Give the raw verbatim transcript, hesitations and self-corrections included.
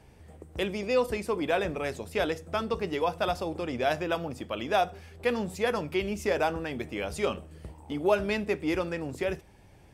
El video se hizo viral en redes sociales, tanto que llegó hasta las autoridades de la municipalidad, que anunciaron que iniciarán una investigación. Igualmente pidieron denunciar